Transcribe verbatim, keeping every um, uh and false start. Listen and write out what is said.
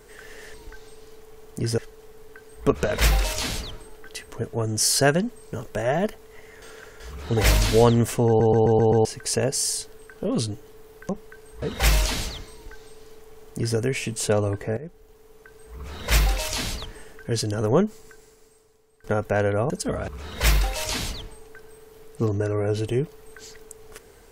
Use that, but better. two point one seven, not bad. Only have one full success. That wasn't. Oh, right. These others should sell okay. There's another one. Not bad at all. That's alright. Little metal residue.